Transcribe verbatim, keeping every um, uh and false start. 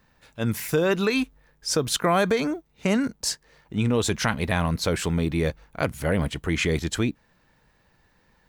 And thirdly, subscribing, hint. And you can also track me down on social media. I'd very much appreciate a tweet.